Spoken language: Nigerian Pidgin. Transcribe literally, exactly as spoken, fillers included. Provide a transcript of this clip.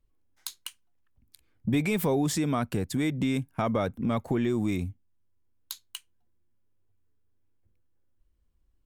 Begin for Wuse Market wey dey Herbert Makole Way.